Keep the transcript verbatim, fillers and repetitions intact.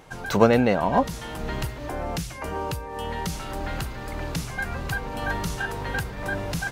두 번 했네요.